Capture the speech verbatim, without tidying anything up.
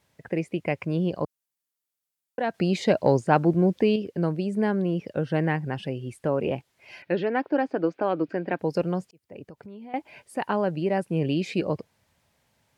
Charakteristika knihy o ktorá píše o zabudnutých, no významných ženách našej histórie. Žena, ktorá sa dostala do centra pozornosti v tejto knihe, sa ale výrazne líši od